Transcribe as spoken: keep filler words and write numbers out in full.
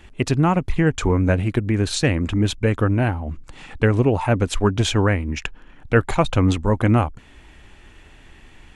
It did not appear to him that he could be the same to Miss Baker now. Their little habits were disarranged, their customs broken up.